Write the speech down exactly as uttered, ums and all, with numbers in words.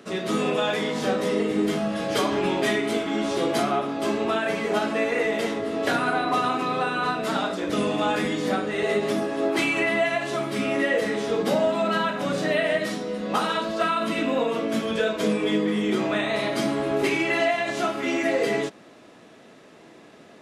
তোমারই সাথে স্বপ্ন দেখি বিশ্বকাপ তোমারই হাতে সারা বাংলা নাচে তোমারই সাথে ফিরে এসো ফিরে এসো বলো না তো শেষ মাশরাফি মর্তুজা তুমি প্রিয় ম্যাচ ফিরে এসো ফিরে